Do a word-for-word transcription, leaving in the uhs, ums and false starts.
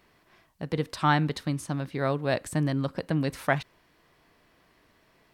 a bit of time between some of your old works and then look at them with fresh